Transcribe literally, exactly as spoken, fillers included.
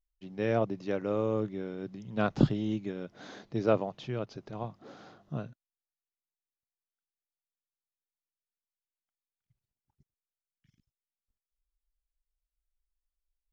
imaginaire, des dialogues, euh, une intrigue, euh, des aventures, et cetera. Ouais.